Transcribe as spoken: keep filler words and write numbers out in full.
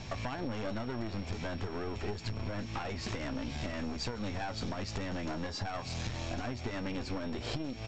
Finally, another reason to vent a roof is to prevent ice damming, and we certainly have some ice damming on this house. And ice damming is when the heat